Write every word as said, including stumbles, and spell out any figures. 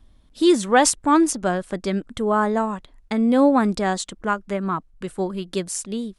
He is responsible for them to our Lord, and no one dares to pluck them up before he gives leave.